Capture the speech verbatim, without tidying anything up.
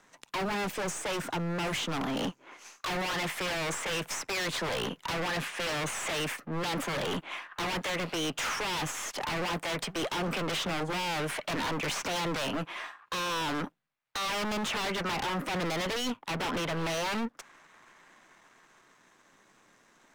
I want to feel safe emotionally. I want to feel safe spiritually. I want to feel safe mentally. I want there to be trust. I want there to be unconditional love and understanding. Um, I'm in charge of my own femininity. I don't need a man